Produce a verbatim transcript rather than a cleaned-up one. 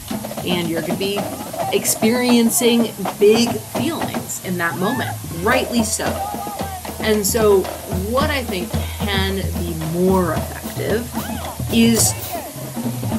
and you're going to be experiencing big feelings in that moment, rightly so. And so what I think can be more effective is